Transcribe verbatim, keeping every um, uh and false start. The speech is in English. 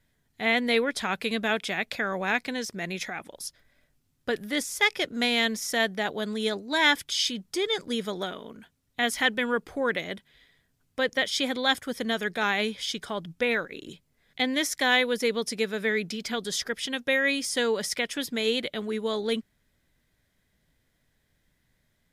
And they were talking about Jack Kerouac and his many travels. But this second man said that when Leah left, she didn't leave alone, as had been reported, but that she had left with another guy she called Barry. And this guy was able to give a very detailed description of Barry, so a sketch was made, and we will link